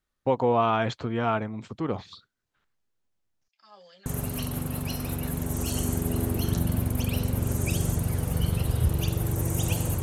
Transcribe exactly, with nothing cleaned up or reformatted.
poco a estudiar en un futuro. Ah, bueno.